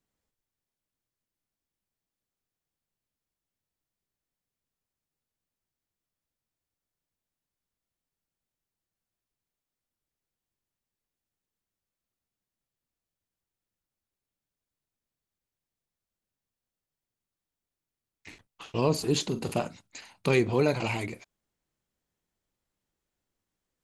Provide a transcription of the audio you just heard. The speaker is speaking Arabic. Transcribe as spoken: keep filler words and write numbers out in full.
خلاص قشطه اتفقنا. طيب هقول لك على حاجه.